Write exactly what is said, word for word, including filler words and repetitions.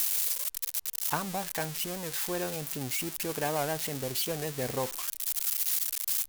Ambas canciones fueron en principio grabadas en versiones de rock.